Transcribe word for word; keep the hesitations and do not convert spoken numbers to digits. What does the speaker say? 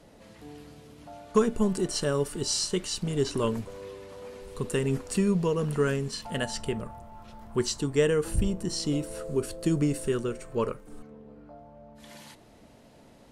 Koi pond itself is six meters long, containing two bottom drains and a skimmer, which together feed the sieve with to be filtered water.